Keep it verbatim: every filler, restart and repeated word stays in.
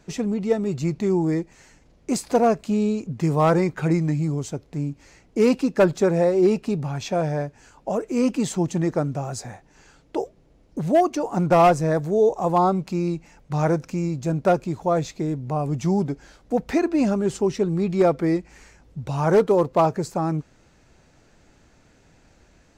Social media में जीते हुए इस तरह की दीवारें खड़ी नहीं हो सकती। एक ही कल्चर है, एक ही भाषा है और एक ही सोचने का अंदाज़ है। तो वो जो अंदाज़ है वो आवाम की, भारत की जनता की ख्वाहिश के बावजूद वो फिर भी हमें सोशल मीडिया पे भारत और पाकिस्तान